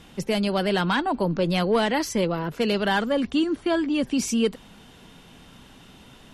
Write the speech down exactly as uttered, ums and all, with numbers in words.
Este año va de la mano con Peñaguara, se va a celebrar del quince al diecisiete.